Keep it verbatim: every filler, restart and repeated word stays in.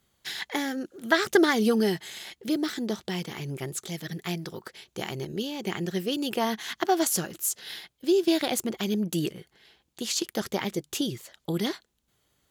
Ähm, warte mal, Junge. Wir machen doch beide einen ganz cleveren Eindruck. Der eine mehr, der andere weniger. Aber was soll's? Wie wäre es mit einem Deal? Dich schickt doch der alte Teeth, oder?